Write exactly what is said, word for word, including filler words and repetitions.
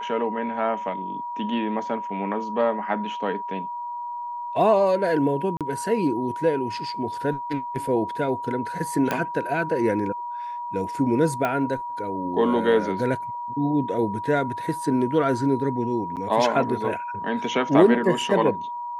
شالوا منها فتيجي مثلا في مناسبة محدش طايق التاني. اه اه لا الموضوع بيبقى سيء، وتلاقي الوشوش مختلفة وبتاع والكلام ده، تحس ان صح. حتى القعدة يعني لو لو في مناسبة عندك او كله آه، جازز. جالك مولود او بتاع، بتحس ان دول عايزين يضربوا دول، ما فيش اه حد طايق بالظبط، حد. انت شايف تعبير وانت الوش السبب. غلط.